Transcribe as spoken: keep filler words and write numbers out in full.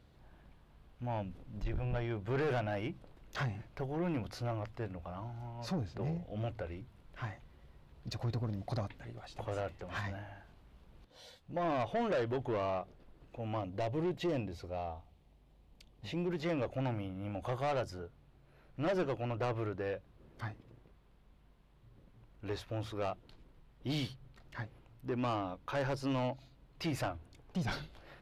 まあ自分が言うブレがない、はい、ところにもつながってるのかな、そうですね、と思ったり、はい、一応こういうところにもこだわったりはしてます。こだわってますね、はい、まあ本来僕はこうまあダブルチェーンですが、シングルチェーンが好みにもかかわらず、なぜかこのダブルでレスポンスがいい、はい、でまあ開発の T さん T さん